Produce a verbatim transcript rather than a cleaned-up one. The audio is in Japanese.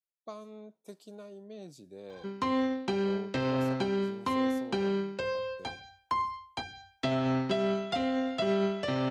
般的なイメージで人生相談とかって